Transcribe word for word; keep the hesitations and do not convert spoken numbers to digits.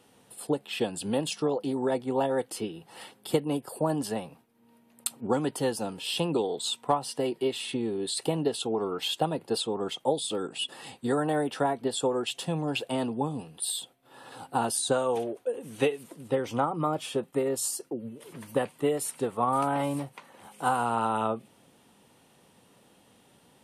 afflictions, menstrual irregularity, kidney cleansing, rheumatism, shingles, prostate issues, skin disorders, stomach disorders, ulcers, urinary tract disorders, tumors, and wounds. Uh, so th there's not much that this that this divine uh,